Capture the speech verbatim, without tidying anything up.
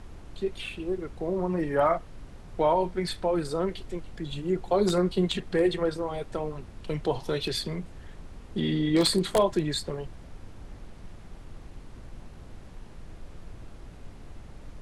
o que, que chega, como manejar, qual o principal exame que tem que pedir, qual exame que a gente pede, mas não é tão, tão importante assim. E eu sinto falta disso também.